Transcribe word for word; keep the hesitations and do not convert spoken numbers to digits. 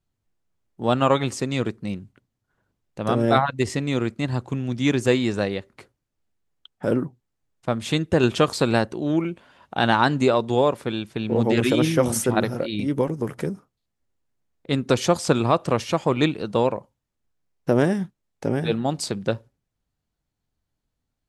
وانا راجل سينيور اتنين. تمام، تمام. بعد سينيور اتنين هكون مدير زي زيك. حلو. فمش انت الشخص اللي هتقول انا عندي ادوار في ال- في وهو مش انا المديرين الشخص ومش اللي عارف هرقيه ايه. برضه لكده؟ انت الشخص اللي هترشحه للإدارة، تمام. تمام. للمنصب ده.